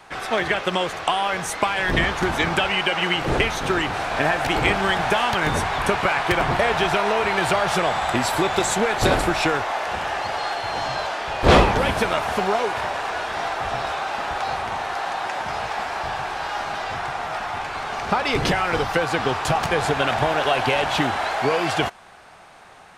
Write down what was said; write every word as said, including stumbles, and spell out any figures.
Oh, he's got the most awe-inspiring entrance in W W E history and has the in-ring dominance to back it up. Edge is unloading his arsenal. He's flipped the switch, that's for sure. Oh, right to the throat. How do you counter the physical toughness of an opponent like Edge, who rose to